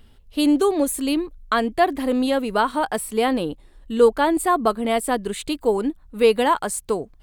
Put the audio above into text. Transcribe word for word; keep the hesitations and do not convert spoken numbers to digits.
हिंदू मुस्लिम आंतरधर्मीय विवाह असल्याने लोकांचा बघण्याचा दृष्टिकोन वेगळा असतो.